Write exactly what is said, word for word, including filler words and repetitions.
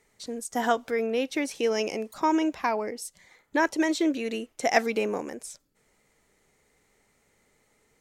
to help bring nature's healing and calming powers, not to mention beauty, to everyday moments.